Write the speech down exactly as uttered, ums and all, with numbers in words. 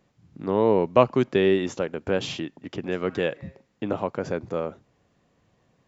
no Bak-Kut-Teh is like the best shit you can never get in a hawker centre